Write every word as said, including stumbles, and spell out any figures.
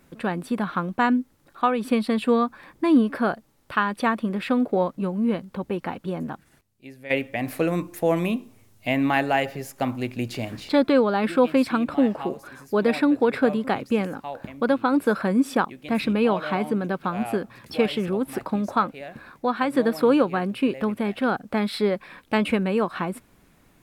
转机的航班。Horry 先生说，那一刻他家庭的生活永远都被改变了。It's very painful for me, and my life is completely changed. 这对我来说非常痛苦，我的生活彻底改变了。我的房子很小，但是没有孩子们的房子却是如此空旷。我孩子的所有玩具都在这，但是但却没有孩子。